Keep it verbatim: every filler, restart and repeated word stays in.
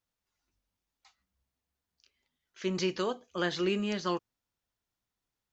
Fins i tot les línies del